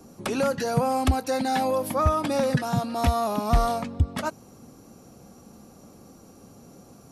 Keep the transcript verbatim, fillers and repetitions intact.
Kilo de wa matena wo for me mama.